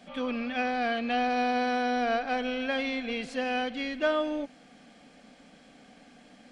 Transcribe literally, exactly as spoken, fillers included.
آناء الليل ساجدا